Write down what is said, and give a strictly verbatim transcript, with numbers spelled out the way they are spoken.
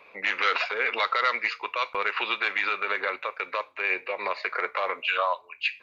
diverse, la care am discutat refuzul de viză de legalitate dat de doamna secretar general